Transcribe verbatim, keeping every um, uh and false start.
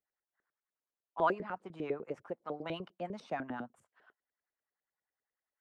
All you have to do is click the link in the show notes.